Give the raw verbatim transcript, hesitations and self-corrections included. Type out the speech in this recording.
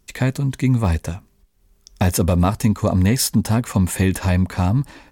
und ging weiter. Als aber Martinko am nächsten Tag vom Feld heimkam,